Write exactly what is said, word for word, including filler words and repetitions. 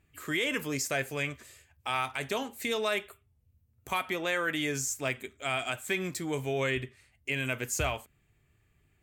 creatively stifling. Uh, I don't feel like popularity is like uh, a thing to avoid in and of itself.